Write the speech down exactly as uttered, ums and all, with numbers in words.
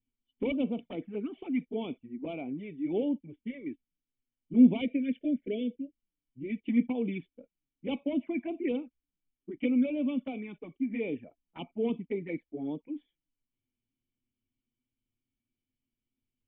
Todas as partidas, não só de Ponte, de Guarani, de outros times, não vai ter mais confronto de time paulista. E a Ponte foi campeã. Porque no meu levantamento aqui, veja, a Ponte tem dez pontos,